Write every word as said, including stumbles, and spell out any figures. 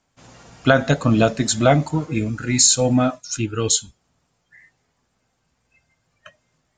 Planta con látex blanco y un rizoma fibroso.